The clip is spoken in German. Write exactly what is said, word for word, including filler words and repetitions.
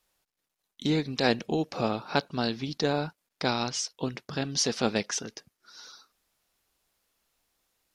Irgendein Opa hat mal wieder Gas und Bremse verwechselt.